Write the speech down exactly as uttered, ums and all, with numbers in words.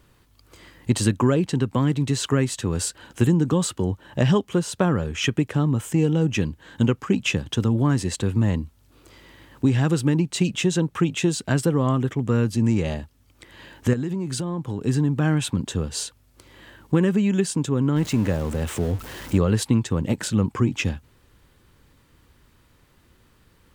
It is a great and abiding disgrace to us that in the gospel a helpless sparrow should become a theologian and a preacher to the wisest of men. We have as many teachers and preachers as there are little birds in the air. Their living example is an embarrassment to us. Whenever you listen to a nightingale, therefore, you are listening to an excellent preacher.